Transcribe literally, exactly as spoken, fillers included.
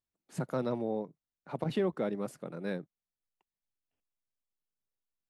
魚も幅広くありますからね。